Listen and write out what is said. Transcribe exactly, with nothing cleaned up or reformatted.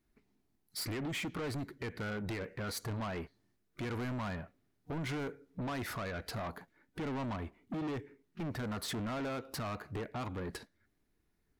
Следующий праздник – это der erste Mai, первое мая, он же Mai-Feiertag, первомай, или Internationaler Tag der Arbeit.